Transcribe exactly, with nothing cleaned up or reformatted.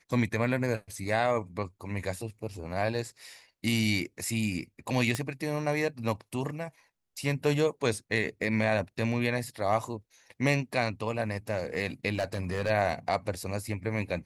con mi tema en la universidad, o po- con mis gastos personales. Y sí, como yo siempre he tenido una vida nocturna, siento yo, pues eh, eh, me adapté muy bien a ese trabajo. Me encantó, la neta, el, el atender a, a personas siempre me encantó.